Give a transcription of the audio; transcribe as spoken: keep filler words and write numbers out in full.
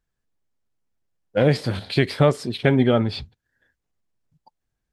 Echt? Okay, krass. Ich kenne die gar nicht.